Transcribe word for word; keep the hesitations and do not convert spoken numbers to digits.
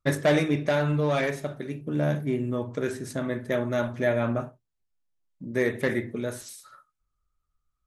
Me está limitando a esa película y no precisamente a una amplia gama de películas.